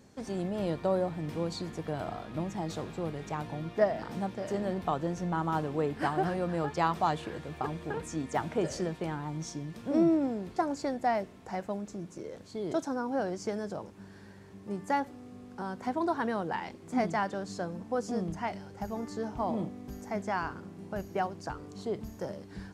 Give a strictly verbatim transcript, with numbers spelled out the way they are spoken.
市集里面有都有很多是这个农产手做的加工品啊，那真的是保证是妈妈的味道，然后又没有加化学的防腐剂，这样可以吃得非常安心。嗯，像现在台风季节是，就常常会有一些那种你在呃台风都还没有来，菜价就升，嗯、或是菜台风之后、嗯、菜价会飙涨。是对。